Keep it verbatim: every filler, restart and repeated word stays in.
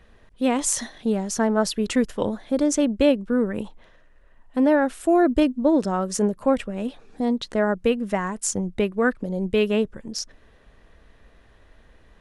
Yes, yes, I must be truthful. It is a big brewery. And there are four big bulldogs in the courtway, and there are big vats and big workmen in big aprons.